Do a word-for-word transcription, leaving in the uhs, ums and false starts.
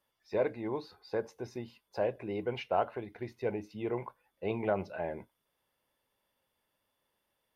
Sergius setzte sich zeitlebens stark für die Christianisierung Englands ein.